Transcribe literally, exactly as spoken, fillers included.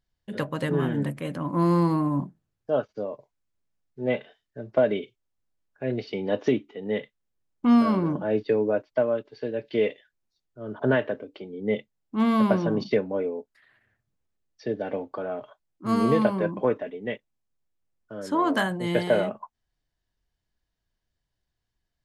いうとこでもあるんだけど、うん。そうそう。ね。やっぱり、飼い主に懐いてね、うん、あの愛情が伝わるとそれだけあの離れた時にね、うん、やっぱ寂しい思いをするだろうから、うん、犬だとやっぱ吠えたりね。あのそうだね。もしかしたら、